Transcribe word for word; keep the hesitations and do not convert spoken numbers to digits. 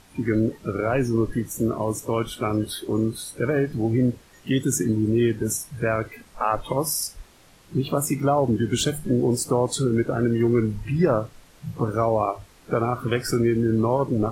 Reisenotizen aus Deutschland und der Welt. Wohin geht es in die Nähe des Berg Athos? Nicht, was Sie glauben. Wir beschäftigen uns dort mit einem jungen Bierbrauer. Danach wechseln wir in den Norden nach